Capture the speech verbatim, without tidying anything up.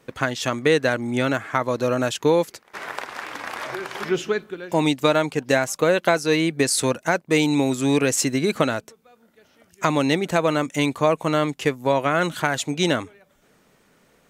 پنجشنبه در میان هوادارانش گفت: امیدوارم که دستگاه قضایی به سرعت به این موضوع رسیدگی کند. اما نمیتوانم انکار کنم که واقعا خشمگینم.